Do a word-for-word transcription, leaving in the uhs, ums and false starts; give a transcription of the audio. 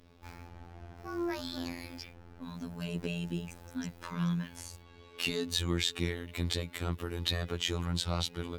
Hold all the way, baby, I promise. Kids who are scared can take comfort in Tampa Children's Hospital.